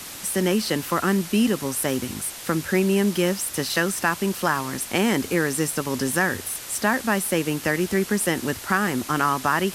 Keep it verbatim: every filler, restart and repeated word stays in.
Destination for unbeatable savings. From premium gifts to show-stopping flowers and irresistible desserts. Start by saving thirty-three percent with Prime on all body